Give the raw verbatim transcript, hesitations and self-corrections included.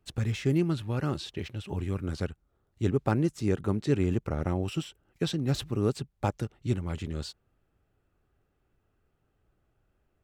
پریشانی منز وٲران سٹیشنس اورٕ یور نظر ییٚلہ بہٕ پننہ ژیرٕ گٲمژِ ریلہِ پراران اوسُس یۄسہٕ نیصف رٲژ پتہٕ ینہٕ واجیٚنۍ ٲس۔